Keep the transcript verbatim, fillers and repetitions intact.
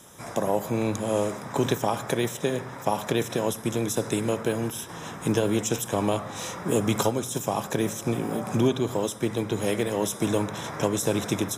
brauchen äh, gute Fachkräfte. Fachkräfteausbildung ist ein Thema bei uns in der Wirtschaftskammer. Wie komme ich zu Fachkräften? Nur durch Ausbildung, durch eigene Ausbildung, glaube ich, ist der richtige Zug.